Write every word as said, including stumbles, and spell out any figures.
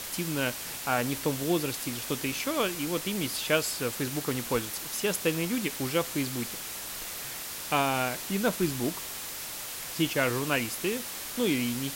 активно а, не в том возрасте или что-то еще, и вот ими сейчас Фейсбуком не пользуются. Все остальные люди уже в Фейсбуке. А, и на Фейсбук сейчас журналисты, ну и не